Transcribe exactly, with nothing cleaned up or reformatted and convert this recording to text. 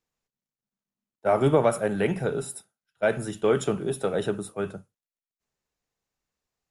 Darüber, was ein Lenker ist, streiten sich Deutsche und Österreicher bis heute.